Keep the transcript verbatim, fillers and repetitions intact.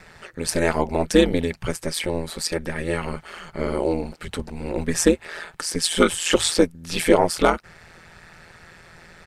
le salaire a augmenté, mais les prestations sociales derrière euh, ont plutôt ont baissé. C'est sur, sur cette différence-là